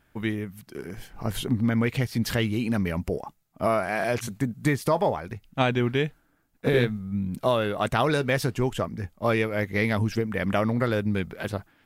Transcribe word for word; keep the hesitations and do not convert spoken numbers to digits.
Vi, øh, man må ikke have sine tre ener med ombord. Og altså, det, det stopper jo aldrig. Nej, det er jo det. Okay. Øhm, og, og der er jo lavet masser af jokes om det. Og jeg, jeg kan ikke engang huske, hvem det er, men der er jo nogen, der lavede den med... Altså,